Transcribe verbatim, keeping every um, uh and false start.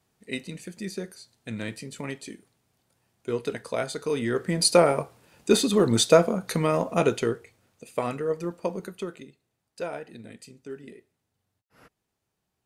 eighteen fifty-six and nineteen twenty-two. Built in a classical European style, this was where Mustafa Kemal Ataturk, the founder of the Republic of Turkey, died in nineteen thirty-eight.